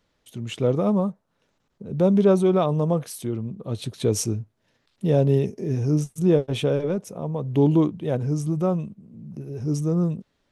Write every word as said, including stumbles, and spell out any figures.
oluşturmuşlardı ama ben biraz öyle anlamak istiyorum açıkçası. Yani e, hızlı yaşa evet ama dolu yani hızlıdan e, hızlının